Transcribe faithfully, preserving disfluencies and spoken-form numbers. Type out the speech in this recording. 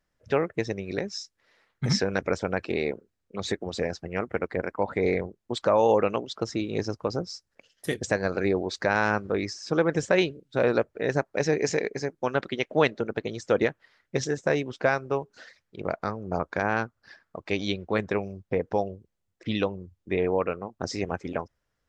Doctor, que es en inglés, Ujú. es una persona que, no sé cómo será en español, pero que recoge, busca oro, ¿no? Busca así esas cosas. Sí. Está en el río buscando y solamente está ahí. O sea, la- esa, ese, ese, ese- con una pequeña cuento, una pequeña historia, ese está ahí buscando y va, ah, va acá, ok, y encuentra un pepón, filón de oro, ¿no? Así se llama filón.